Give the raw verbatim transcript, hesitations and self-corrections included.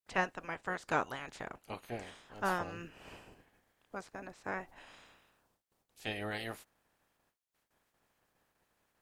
tenth of my first Gotland show. Okay, that's um, fun. What was I going to say? So you're, you're